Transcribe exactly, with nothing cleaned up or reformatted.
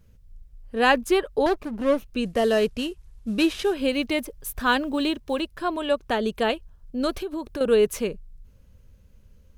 রাজ্যের okay Grove বিদ্যালয়টি বিশ্ব হেরিটেজ স্থানগুলির পরীক্ষামূলক তালিকায় নথিভুক্ত রয়েছে।